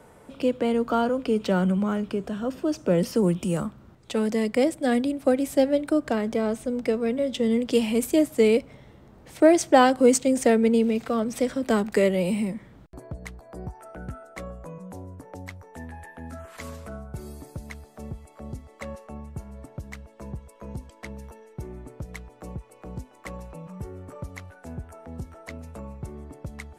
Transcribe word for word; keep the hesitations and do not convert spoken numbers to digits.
के पैरोकारों के जान माल के तहफ़्फ़ुज़ पर जोर दिया। चौदह अगस्त उन्नीस सौ सैंतालीस को कायद-ए-आज़म गवर्नर जनरल की हैसियत से फर्स्ट फ्लैग होइस्टिंग सेरेमनी में कौम से खिताब कर रहे हैं।